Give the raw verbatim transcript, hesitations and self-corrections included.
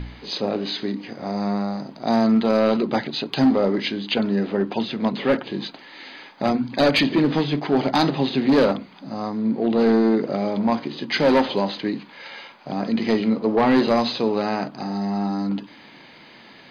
uh, this week, uh, and uh, look back at September, which is generally a very positive month for equities. Um, actually, it's been a positive quarter and a positive year, um, although uh, markets did trail off last week, uh, indicating that the worries are still there, and